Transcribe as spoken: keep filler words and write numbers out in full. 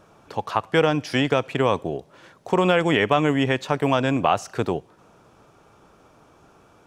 더 각별한 주의가 필요하고 코로나십구 예방을 위해 착용하는 마스크도